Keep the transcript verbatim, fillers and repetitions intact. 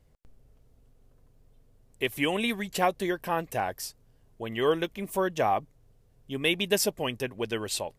If you only reach out to your contacts when you're looking for a job, you may be disappointed with the result.